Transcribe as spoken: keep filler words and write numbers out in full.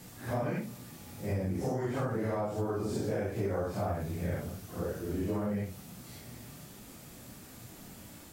coming. And before we turn to God's Word, let's just dedicate our time to Him. Correct. Would you join me?